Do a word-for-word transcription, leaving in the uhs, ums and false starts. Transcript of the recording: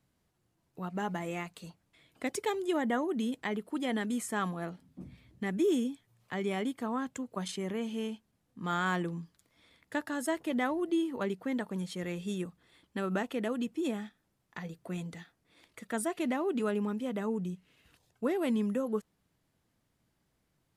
wa baba yake. Katika mji wa Daudi alikuja nabii Samuel. Nabii alialika watu kwa sherehe maalum. Kaka zake Daudi walikwenda kwenye sherehe hiyo na baba yake Daudi pia alikwenda. Kaka zake Daudi walimwambia Daudi, wewe ni mdogo